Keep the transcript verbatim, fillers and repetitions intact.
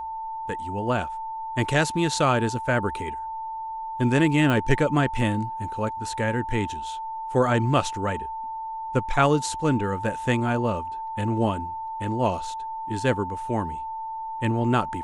that you will laugh and cast me aside as a fabricator. And then again I pick up my pen and collect the scattered pages, for I must write it. The pallid splendor of that thing I loved, and won, and lost, is ever before me, and will not be